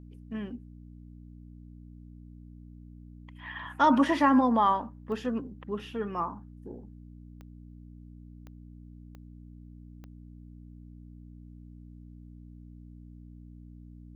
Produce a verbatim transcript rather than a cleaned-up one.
嗯，啊，不是沙漠猫，不是不是猫，不，